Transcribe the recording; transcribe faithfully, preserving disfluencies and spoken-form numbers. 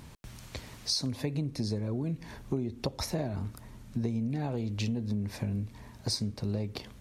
Ṣṣenf-agi n tezrawin ur yeṭṭuqqet ara, d ayen-a aɣ-yeǧǧen ad nefren asentel-agi.